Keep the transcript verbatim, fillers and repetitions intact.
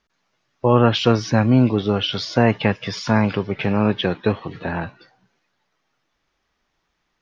بارش را زمین گذاشت و سعی کرد که سنگ را به کنار جاده هل دهد.